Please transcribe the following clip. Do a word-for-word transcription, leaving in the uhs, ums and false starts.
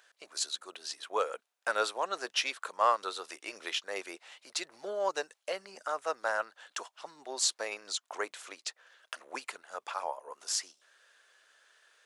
He was as good as his word, and as one of the chief commanders of the English navy, he did more than any other man to humble Spain's great fleet and weaken her power on the sea.